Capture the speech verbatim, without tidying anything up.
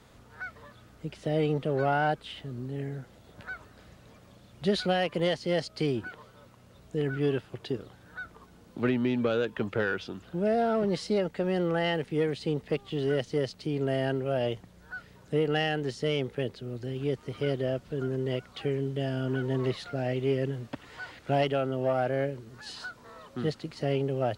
exciting to watch, and they're just like an S S T. They're beautiful too. What do you mean by that comparison? Well, when you see them come in and land, if you've ever seen pictures of S S T land, why, they land the same principle. They get the head up and the neck turned down, and then they slide in and glide on the water. It's hmm. just exciting to watch.